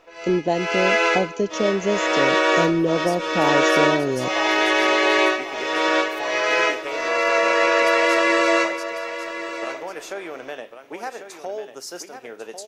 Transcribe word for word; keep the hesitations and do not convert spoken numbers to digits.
inventor of the transistor and Nobel Prize laureate. But I'm going to show you in a minute. We haven't told the system here that it's